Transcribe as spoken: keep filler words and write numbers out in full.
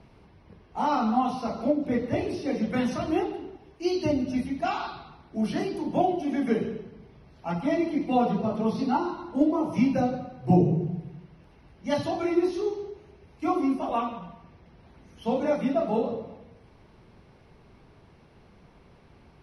a nossa competência de pensamento identificar o jeito bom de viver. Aquele que pode patrocinar uma vida boa. E é sobre isso que eu vim falar. Sobre a vida boa.